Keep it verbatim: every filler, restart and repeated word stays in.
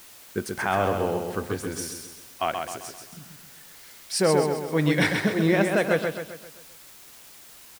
that's palatable for business audiences. So when you when you ask that question,